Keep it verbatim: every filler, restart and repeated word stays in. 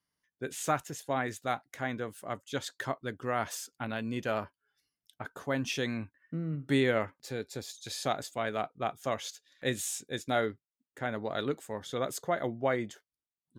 that satisfies that kind of, I've just cut the grass and I need a a quenching mm. beer to, to just satisfy that that thirst is is now kind of what I look for. So that's quite a wide